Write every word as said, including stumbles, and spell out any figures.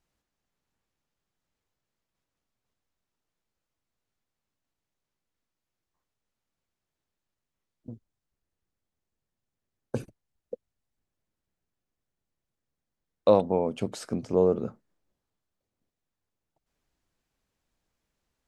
Abo çok sıkıntılı olurdu.